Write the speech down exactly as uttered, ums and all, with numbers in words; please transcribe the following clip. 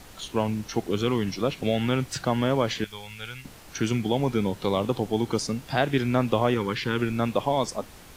Marcus Brown çok özel oyuncular. Ama onların tıkanmaya başladığı, onların çözüm bulamadığı noktalarda Papaloucas'ın her birinden daha yavaş, her birinden daha az